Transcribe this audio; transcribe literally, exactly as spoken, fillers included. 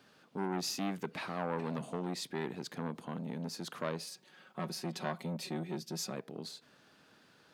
will receive the power when the Holy Spirit has come upon you. And this is Christ obviously talking to his disciples.